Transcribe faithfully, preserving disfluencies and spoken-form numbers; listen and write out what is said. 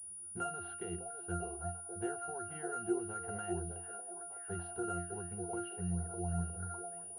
None escaped, said Odin. Therefore hear and do as I command. They stood up, looking questioningly at one another.